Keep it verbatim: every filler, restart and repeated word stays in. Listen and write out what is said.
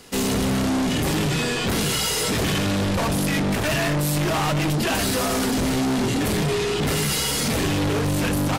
Konsequenz, ja nicht ändern. Es ist